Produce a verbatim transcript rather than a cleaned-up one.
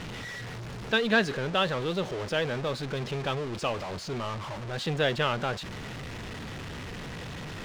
但一开始可能大家想说，这火灾难道是跟天干物燥导致吗？好，那现在加拿大